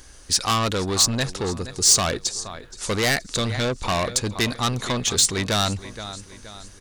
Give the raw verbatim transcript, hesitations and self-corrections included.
His ardour was nettled at the sight, for the act on her part had been unconsciously done.